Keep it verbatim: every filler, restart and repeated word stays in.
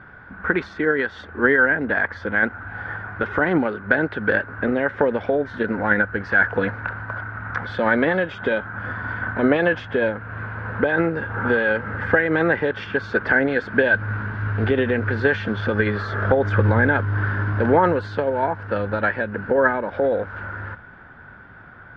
pretty serious rear end accident. The frame was bent a bit, and therefore the holes didn't line up exactly. So I managed to, I managed to bend the frame and the hitch just the tiniest bit and get it in position so these bolts would line up. The one was so off though that I had to bore out a hole.